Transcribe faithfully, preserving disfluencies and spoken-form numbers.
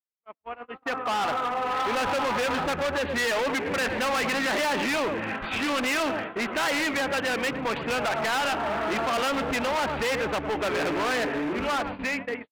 para fora nos separa. E nós estamos vendo isso acontecer. Houve pressão, a igreja reagiu, se uniu e está aí verdadeiramente mostrando a cara e falando que não aceita essa pouca vergonha e não aceita isso.